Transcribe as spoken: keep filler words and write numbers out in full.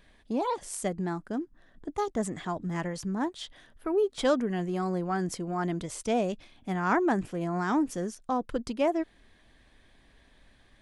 "Yes," said Malcolm, "but that doesn't help matters much, for we children are the only ones who want him to stay, and our monthly allowances, all put together,